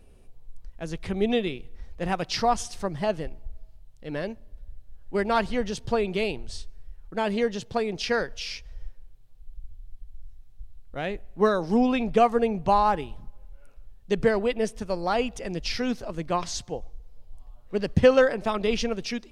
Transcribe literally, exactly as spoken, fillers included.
as a community that have a trust from heaven. Amen? We're not here just playing games. We're not here just playing church. Right? We're a ruling, governing body that bear witness to the light and the truth of the gospel. We're the pillar and foundation of the truth